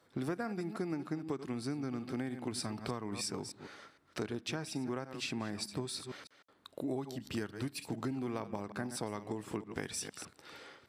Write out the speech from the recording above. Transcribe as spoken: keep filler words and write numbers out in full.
Îl vedeam din când în când pătrunzând în întunericul sanctuarului său. Tăcea singuratic și maestos, cu ochii pierduți, cu gândul la Balcani sau la Golful Persic.